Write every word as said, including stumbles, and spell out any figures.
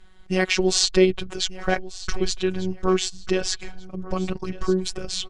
The actual state of this cracked, twisted, and burst disc abundantly proves this.